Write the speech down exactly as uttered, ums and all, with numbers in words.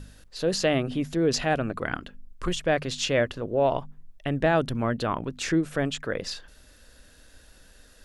So saying, he threw his hat on the ground, pushed back his chair to the wall, and bowed to Mordaunt with true French grace.